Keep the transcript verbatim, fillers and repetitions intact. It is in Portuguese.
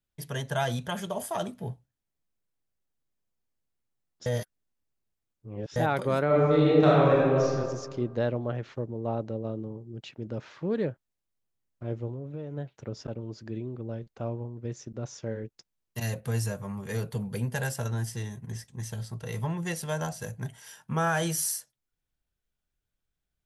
pra entrar aí pra ajudar o Fallen, pô. É, É, é, pois agora eu vi, tava vendo umas coisas que deram uma reformulada lá no, no time da Fúria. Aí vamos ver, né? Trouxeram uns gringos lá e tal, vamos ver se dá certo. é, pois é, vamos ver. Eu tô bem interessado nesse, nesse, nesse assunto aí. Vamos ver se vai dar certo, né? Mas.